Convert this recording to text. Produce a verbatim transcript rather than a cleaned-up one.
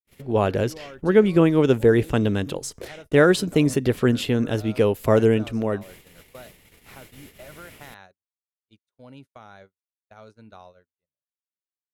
W A does. We're going to be going over the very fundamentals. There are some things that differentiate them as we go farther into more. Have you ever had a twenty-five thousand dollars